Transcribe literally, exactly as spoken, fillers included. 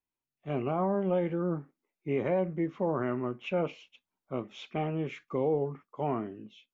An hour later he had before him a chest of Spanish gold coins.